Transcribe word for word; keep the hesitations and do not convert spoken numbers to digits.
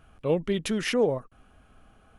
Don't be too sure.